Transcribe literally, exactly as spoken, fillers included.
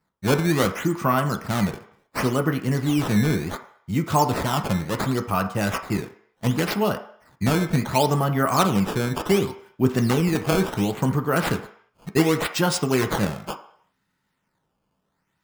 Whether you love true crime or comedy, celebrity interviews or news, you call the shots on What's in Your Podcast too. And guess what? Now you can call them on your auto insurance too, with the Name Your Price tool from Progressive. It works just the way it sounds.